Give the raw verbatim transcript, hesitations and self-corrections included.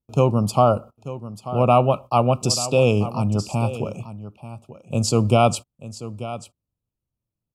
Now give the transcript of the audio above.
Pilgrim's heart. Pilgrim's heart. Lord, I want I want Lord, to stay I want, I want on your pathway. On your pathway. And so God's and so God's